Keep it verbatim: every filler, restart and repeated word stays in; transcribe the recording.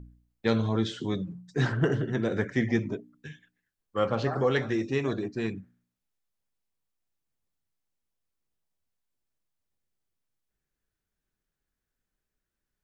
يا نهار اسود. لا ده كتير جدا. ما فعشان كده بقول لك دقيقتين ودقيقتين.